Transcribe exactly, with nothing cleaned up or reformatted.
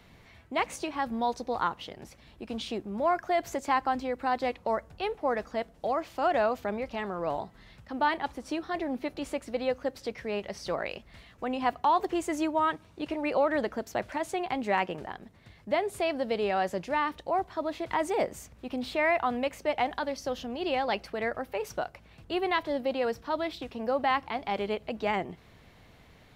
Next, you have multiple options. You can shoot more clips to tack onto your project or import a clip or photo from your camera roll. Combine up to two hundred fifty-six video clips to create a story. When you have all the pieces you want, you can reorder the clips by pressing and dragging them. Then save the video as a draft or publish it as is. You can share it on Mixbit and other social media like Twitter or Facebook. Even after the video is published, you can go back and edit it again.